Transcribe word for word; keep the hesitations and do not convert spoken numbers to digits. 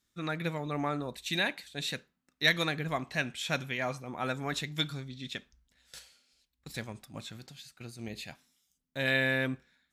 nagrywał normalny odcinek, w sensie ja go nagrywam ten przed wyjazdem, ale w momencie jak wy go widzicie, po co ja wam tłumaczę, wy to wszystko rozumiecie. Ym,